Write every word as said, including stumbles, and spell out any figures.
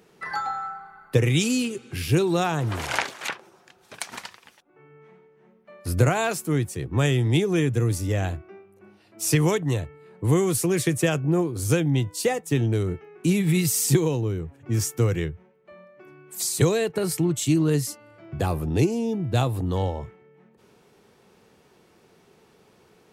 Три желания. Здравствуйте, мои милые друзья! Сегодня вы услышите одну замечательную и веселую историю. Все это случилось давным-давно.